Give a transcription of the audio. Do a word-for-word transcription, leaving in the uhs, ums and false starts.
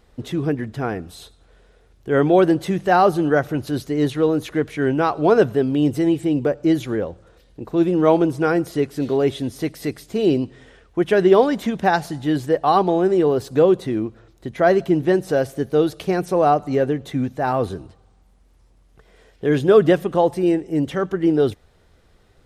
two hundred times. There are more than two thousand references to Israel in Scripture, and not one of them means anything but Israel, including Romans nine six and Galatians six sixteen, which are the only two passages that amillennialists go to to try to convince us that those cancel out the other two thousand. There is no difficulty in interpreting those.